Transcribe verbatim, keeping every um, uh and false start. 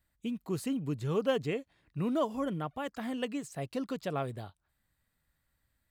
ᱤᱧ ᱠᱩᱥᱤᱧ ᱵᱩᱡᱷᱟᱹᱣ ᱮᱫᱟ ᱡᱮ ᱱᱩᱱᱟᱹᱜ ᱦᱚᱲ ᱱᱟᱯᱟᱭ ᱛᱟᱦᱮᱱ ᱞᱟᱹᱜᱤᱫ ᱥᱟᱭᱠᱮᱞ ᱠᱚ ᱪᱟᱞᱟᱣ ᱮᱫᱟ ᱾